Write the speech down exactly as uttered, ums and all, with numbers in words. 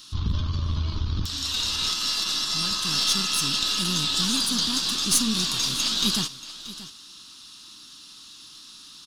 Marka sortzi edo maiatza bat izan daiteke. Eta, eta...